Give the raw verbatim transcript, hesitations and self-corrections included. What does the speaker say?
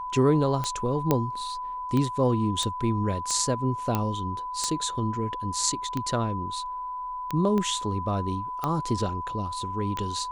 During the last twelve months, these volumes have been read seven thousand six hundred sixty times, mostly by the artisan class of readers.